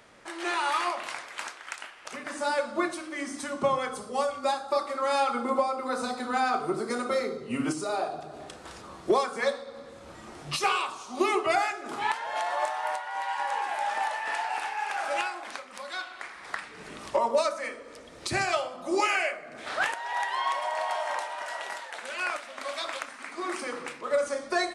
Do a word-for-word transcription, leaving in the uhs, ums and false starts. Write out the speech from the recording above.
Now, we decide which of these two poets won that fucking round and move on to our second round. Who's it gonna be? You decide. Was it Josh Lubin? Sit down, shut the fuck up. Or was it Till Gwyn? Sit down, shut the fuck up. This is conclusive. We're gonna say thank you.